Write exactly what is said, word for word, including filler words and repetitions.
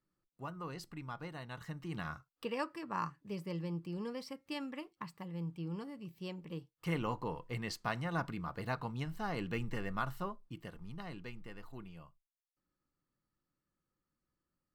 ¿Cuándo es primavera en Argentina? Creo que va desde el veintiuno de septiembre hasta el veintiuno de diciembre. ¡Qué loco! En España la primavera comienza el veinte de marzo y termina el veinte de junio.